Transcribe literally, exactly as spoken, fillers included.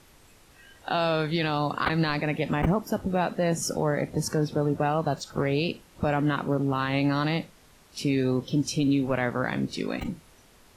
of, you know, I'm not going to get my hopes up about this, or if this goes really well, that's great, but I'm not relying on it to continue whatever I'm doing.